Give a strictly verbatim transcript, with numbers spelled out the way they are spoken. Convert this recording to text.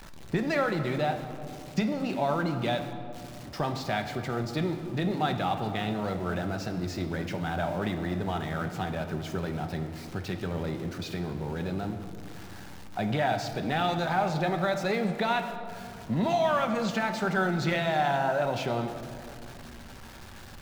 Didn't they already do that? Didn't we already get Trump's tax returns? Didn't, didn't my doppelganger over at M S N B C, Rachel Maddow, already read them on air and find out there was really nothing particularly interesting or lurid in them? I guess, but now the House Democrats, they've got more of his tax returns. Yeah, that'll show him.